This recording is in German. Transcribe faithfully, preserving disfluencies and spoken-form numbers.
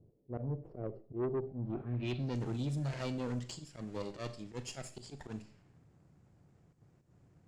Lange Zeit bildeten die umgebenden Olivenhaine und Kiefernwälder die wirtschaftliche Grundlage.